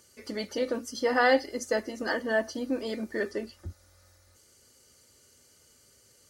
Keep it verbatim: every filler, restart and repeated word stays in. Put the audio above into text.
Effektivität und Sicherheit ist er diesen Alternativen ebenbürtig.